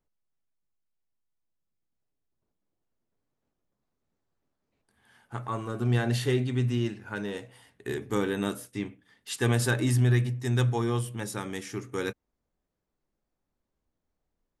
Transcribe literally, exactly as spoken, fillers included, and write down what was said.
Ha, anladım, yani şey gibi değil hani, e, böyle nasıl diyeyim, işte mesela İzmir'e gittiğinde boyoz mesela meşhur böyle.